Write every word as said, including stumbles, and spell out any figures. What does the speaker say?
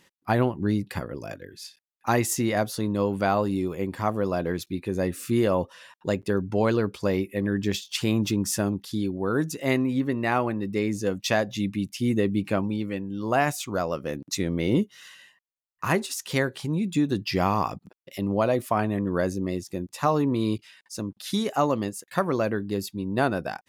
I don't read cover letters. I see absolutely no value in cover letters because I feel like they're boilerplate and they're just changing some key words. And even now in the days of ChatGPT, they become even less relevant to me. I just care, can you do the job? And what I find on your resume is going to tell me some key elements. The cover letter gives me none of that.